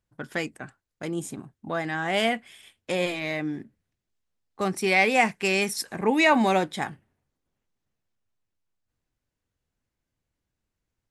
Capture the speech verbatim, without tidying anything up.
Perfecto, buenísimo. Bueno, a ver, em, ¿considerarías que es rubia o morocha?